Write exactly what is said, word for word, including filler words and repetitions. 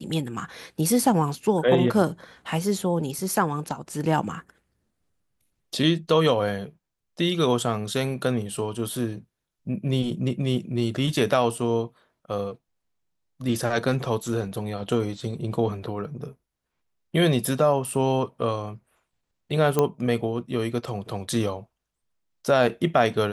里面的吗？你是上网做功课，还是说你是上网找资料吗？其实都有诶。第一个，我想先跟你说，就是你你你你你理解到说，呃，理财跟投资很重要，就已经赢过很多人的。因为你知道说，呃，应该说美国有一个统统计哦，在一百个